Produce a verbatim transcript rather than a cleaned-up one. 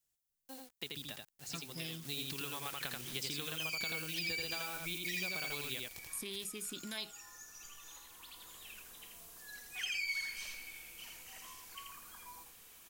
te pita, así okay, como te, y tú lo vas marcando. Y así logras marcar los límites de la viga para poder guiar. Sí, sí, sí. No hay...